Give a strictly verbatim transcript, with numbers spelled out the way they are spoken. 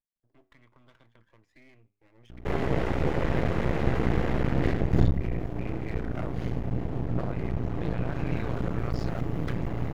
ممكن يكون داخل في الخمسين، يعني مش كبير. كبير أوي. طيب بيغني ولا بيمثل؟